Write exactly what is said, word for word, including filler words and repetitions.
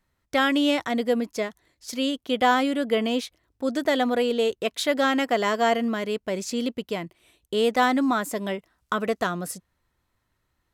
ഇട്ടാണിയെ അനുഗമിച്ച ശ്രീ കിടായുരു ഗണേഷ് പുതുതലമുറയിലെ യക്ഷഗാന കലാകാരന്മാരെ പരിശീലിപ്പിക്കാൻ ഏതാനും മാസങ്ങൾ അവിടെ താമസിച്ചു.